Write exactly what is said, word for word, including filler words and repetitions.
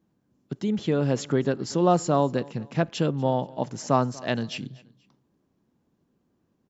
A team here has created a solar cell that can capture more of the sun's energy.